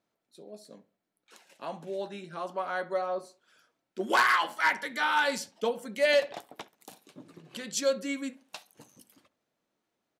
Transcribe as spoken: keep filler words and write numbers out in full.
It's awesome. I'm Baldy. How's my eyebrows? The wow factor, guys! Don't forget, get your D V D.